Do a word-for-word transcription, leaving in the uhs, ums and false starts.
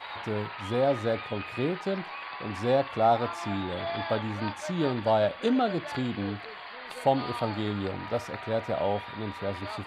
sehr, sehr konkrete und sehr klare Ziele. Und bei diesen Zielen war er immer getrieben vom Evangelium. Das erklärt er auch in den Versen